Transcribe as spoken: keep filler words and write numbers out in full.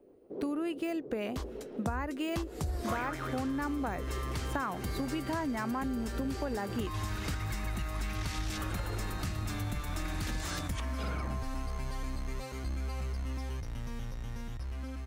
ᱛᱩᱨᱩᱭᱜᱮᱞ ᱯᱮ, ᱵᱟᱨᱜᱮᱞ ᱵᱟᱨ ᱯᱷᱳᱱ ᱱᱚᱢᱵᱚᱨ ᱥᱟᱶ ᱥᱩᱵᱤᱫᱷᱟ ᱧᱟᱢᱟᱱ ᱧᱩᱛᱩᱢ ᱠᱚ ᱞᱟᱹᱜᱤᱫ